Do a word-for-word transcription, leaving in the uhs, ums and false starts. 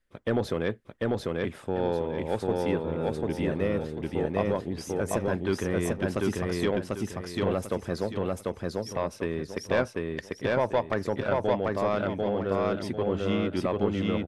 émotionnel, émotionnel. Il faut ressentir le bien-être, le bien-être, avoir un certain degré de satisfaction, de satisfaction dans l'instant présent, dans l'instant présent. Ça, c'est clair, c'est clair. Il faut avoir, par exemple, un bon mental, une bonne psychologie, de la bonne humeur